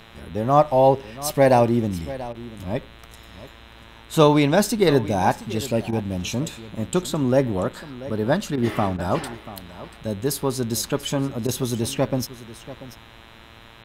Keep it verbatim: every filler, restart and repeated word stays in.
They're not all spread out evenly, right? So we investigated that, just like you had mentioned, and it took some legwork, but eventually we found out that this was a description, or this was a discrepancy